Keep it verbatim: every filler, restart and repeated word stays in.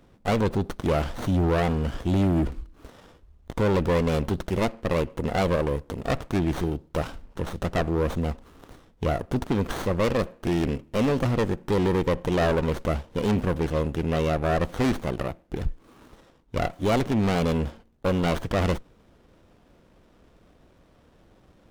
Aivotutkija Yuan Liu kollegoineen tutki räppäroitten aivoalueiden aktiivisuutta tuossa takavuosina, ja tutkimuksessa verrattiin ennalta harjoitettujen lyrikoiden laulamista ja improvisointiin nojaavaa freestyle-räppiä. Ja jälkimmäinen on näistä kahdesta